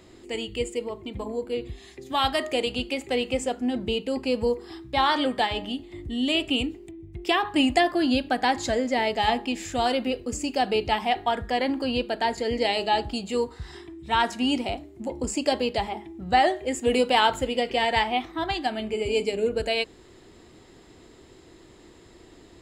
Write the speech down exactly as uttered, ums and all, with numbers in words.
तरीके से वो अपनी बहुओं के स्वागत करेगी, किस तरीके से अपने बेटों के वो प्यार लुटाएगी। लेकिन क्या प्रीता को ये पता चल जाएगा कि शौर्य भी उसी का बेटा है और करण को ये पता चल जाएगा कि जो राजवीर है वो उसी का बेटा है? वेल well, इस वीडियो पे आप सभी का क्या राय है हमें कमेंट के जरिए जरूर बताइए।